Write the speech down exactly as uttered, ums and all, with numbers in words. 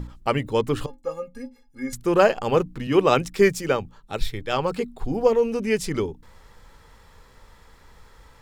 আমি গত সপ্তাহান্তে রেস্তোরাঁয় আমার প্রিয় লাঞ্চ খেয়েছিলাম আর সেটা আমাকে খুব আনন্দ দিয়েছিল।